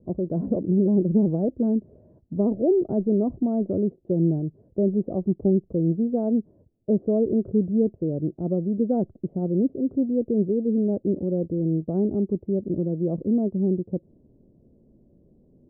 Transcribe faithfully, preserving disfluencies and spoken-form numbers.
auch egal ob Männlein oder Weiblein. Warum also nochmal soll ich gendern, wenn Sie es auf den Punkt bringen? Sie sagen, es soll inkludiert werden. Aber wie gesagt, ich habe nicht inkludiert den Sehbehinderten oder den Beinamputierten oder wie auch immer gehandicapt.